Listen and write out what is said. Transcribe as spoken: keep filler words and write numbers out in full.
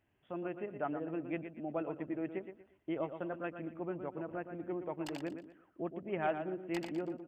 Option রয়েছে, ডান দিকে দেখবেন গেট মোবাইল ওটিপি রয়েছে। এই অপশনে আপনারা ক্লিক করবেন। যখন আপনারা ক্লিক করবেন তখন দেখবেন OTP has been sent your